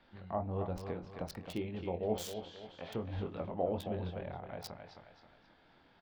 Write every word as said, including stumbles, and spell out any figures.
og noget, der skal, der skal tjene vores sundhed, eller vores velvære. Altså.